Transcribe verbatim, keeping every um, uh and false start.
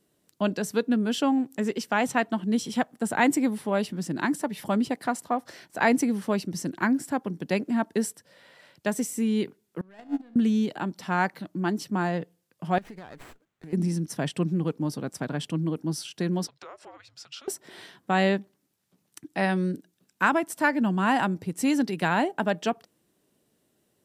Und es wird eine Mischung, also ich weiß halt noch nicht, ich habe das Einzige, wovor ich ein bisschen Angst habe, ich freue mich ja krass drauf, das Einzige, wovor ich ein bisschen Angst habe und Bedenken habe, ist, dass ich sie randomly am Tag manchmal häufiger als in diesem Zwei-Stunden-Rhythmus oder Zwei-Drei-Stunden-Rhythmus stehen muss. Und davor habe ich ein bisschen Schiss, weil ähm, Arbeitstage normal am P C sind egal, aber Job